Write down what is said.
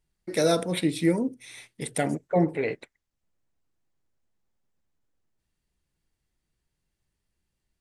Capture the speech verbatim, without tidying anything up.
Cada posición está muy completa.